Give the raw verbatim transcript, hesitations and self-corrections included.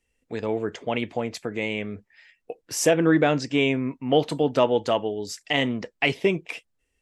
with over twenty points per game, seven rebounds a game, multiple double doubles. And I think